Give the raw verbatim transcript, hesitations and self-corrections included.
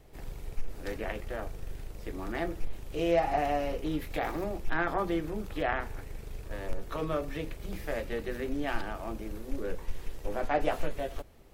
le directeur, c'est moi-même, et euh, Yves Caron, un rendez-vous qui a euh, comme objectif de devenir un rendez-vous, euh, on ne va pas dire peut-être